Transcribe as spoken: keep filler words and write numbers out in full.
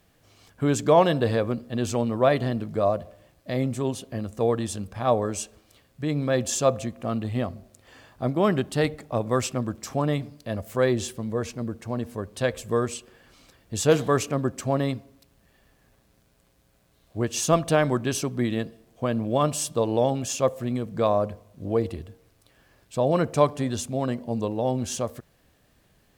who is gone into heaven and is on the right hand of God, angels and authorities and powers being made subject unto him. I'm going to take uh, verse number twenty and a phrase from verse number twenty for a text verse. It says, verse number twenty, which sometime were disobedient, when once the long suffering of God waited. So I want to talk to you this morning on the long suffering.